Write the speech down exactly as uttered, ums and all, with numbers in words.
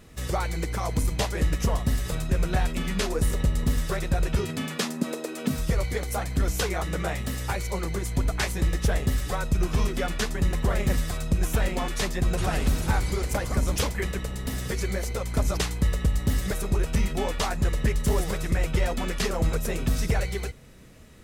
Riding in the car with some bumper in the trunk. Let me laugh and you know it's breaking down the good. Get up pimp tight, girl, say I'm the main. Ice on the wrist with the ice in the chain. Ride through the hood, yeah, I'm dripping the grain. In the same while I'm changing the lane. I feel tight cause I'm choking the bitch messed up cause I'm messing with a D-boy, riding them big toys. Make your man gal wanna get on my team. She gotta give it